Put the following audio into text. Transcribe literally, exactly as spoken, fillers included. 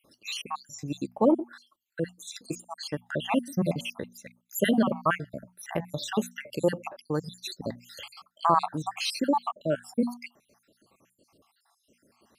що з віком кількість наших скажень зменшується. Це нормально, це щось таке патологічне. А якщо